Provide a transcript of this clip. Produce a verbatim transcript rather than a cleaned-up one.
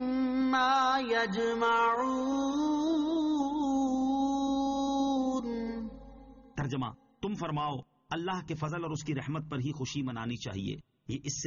ما यजमाऊन। तर्जुमा, तुम फरमाओ अल्लाह के फजल और उसकी रहमत पर ही खुशी मनानी चाहिए, ये इससे